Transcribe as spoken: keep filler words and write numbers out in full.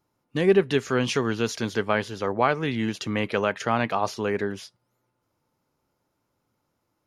Negative differential resistance devices are widely used to make electronic oscillators.